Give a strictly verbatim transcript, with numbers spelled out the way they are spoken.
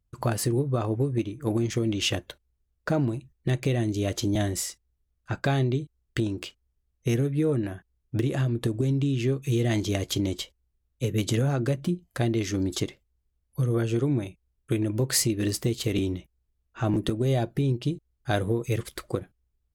bikwasirwe obubaho bubiri obw'enshondo ishatu, kamwe n'ak'erangi ya kinyaansi akandi pink, rero byona biri aha mutwe gw'endiijo ey'erangi ya kinekye ebegireho hagati kandi ejumikire. Orubaju rumwe rwine bokisi ibiri ziteekyeriine, aha mutwe gwe ya pinki hariho erikutukura.